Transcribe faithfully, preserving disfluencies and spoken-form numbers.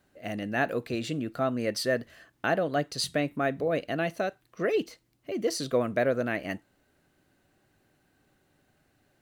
And in that occasion, you calmly had said, "I don't like to spank my boy." And I thought, great. Hey, this is going better than I anticipated.